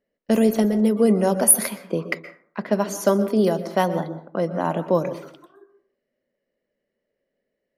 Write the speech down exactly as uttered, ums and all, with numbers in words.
Yr oeddem yn newynog a sychedig, ac y fasom ddiod felen oedd ar y bwrdd.